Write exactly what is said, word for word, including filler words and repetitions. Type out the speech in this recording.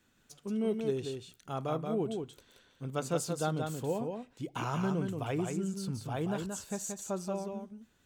unmöglich, aber, aber gut. gut. Und was, und was hast du damit, damit vor? Die Armen und Waisen zum Weihnachtsfest versorgen?